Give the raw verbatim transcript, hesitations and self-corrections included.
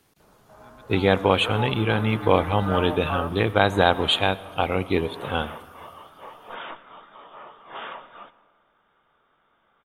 دگرباشان ایرانی بارها مورد حمله و ضرب و شتم قرار گرفتهاند.